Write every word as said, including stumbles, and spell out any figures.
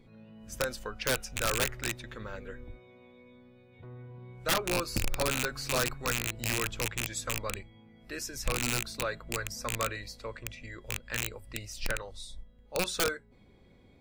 stands for Chat Directly to Commander. That was how it looks like when you are talking to somebody. This is how it looks like when somebody is talking to you on any of these channels. Also,